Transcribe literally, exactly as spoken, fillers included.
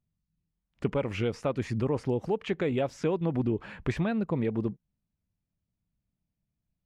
тепер вже в статусі дорослого хлопчика, я все одно буду письменником, я буду